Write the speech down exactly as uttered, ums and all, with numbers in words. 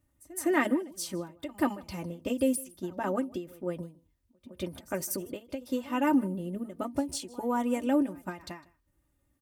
suna nuna cewa dukkan mutane daidai suke ba wanda ya fi wani. Mutuntakar su ɗaya take, haramun ne nuna bambanci ko wariyar launin fata.